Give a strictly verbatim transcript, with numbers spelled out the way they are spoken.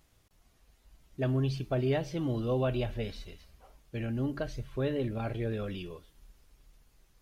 La municipalidad se mudó varias veces, pero nunca se fue del barrio de Olivos.